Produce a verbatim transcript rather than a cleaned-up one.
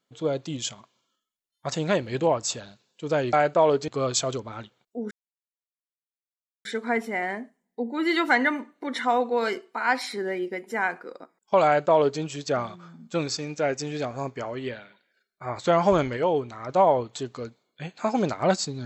坐在地上，而且应该也没多少钱，就在来到了这个小酒吧里。五十块钱，我估计就反正不超过八十的一个价格。后来到了金曲奖，嗯、郑兴在金曲奖上表演啊，虽然后面没有拿到这个，哎，他后面拿了金